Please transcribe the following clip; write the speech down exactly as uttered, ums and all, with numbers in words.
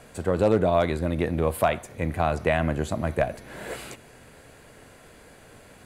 So George's other dog is going to get into a fight and cause damage or something like that.